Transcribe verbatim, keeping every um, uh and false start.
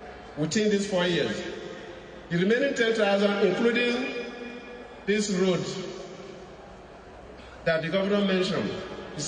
within these four years. The remaining ten thousand, including this road that the governor mentioned,